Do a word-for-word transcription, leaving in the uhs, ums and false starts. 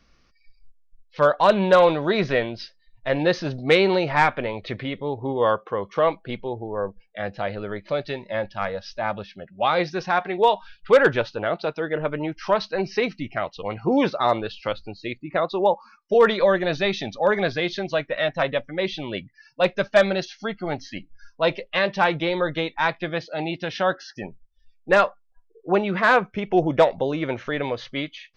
for unknown reasons, and this is mainly happening to people who are pro-Trump, people who are anti-Hillary Clinton, anti-establishment. Why is this happening? Well, Twitter just announced that they're going to have a new Trust and Safety Council. And who's on this Trust and Safety Council? Well, forty organizations. Organizations like the Anti-Defamation League, like the Feminist Frequency, like anti-Gamergate activist Anita Sharkskin. Now, when you have people who don't believe in freedom of speech,